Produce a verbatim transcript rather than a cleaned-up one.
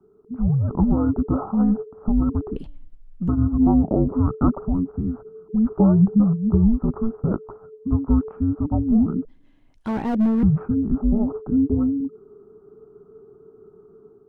Julia arrived at the highest celebrity, but as among all her excellencies, we find not those of her sex, the virtues of a woman. Our admiration is lost in blame.